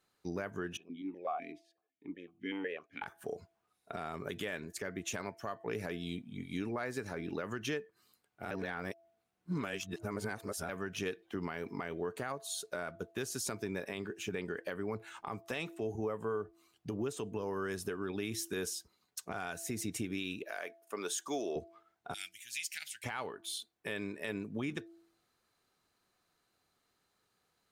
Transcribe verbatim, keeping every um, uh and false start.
leverage and utilize and be very impactful. Um, again, it's got to be channeled properly, how you, you utilize it, how you leverage it. Uh, leverage it through my, my workouts. Uh, but this is something that anger should anger everyone. I'm thankful whoever the whistleblower is that released this uh, C C T V uh, from the school, uh, because these cops are cowards. And, and we, the